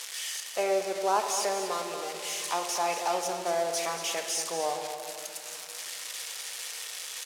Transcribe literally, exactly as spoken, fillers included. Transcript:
There is a black stone monument outside Elsinboro Township School.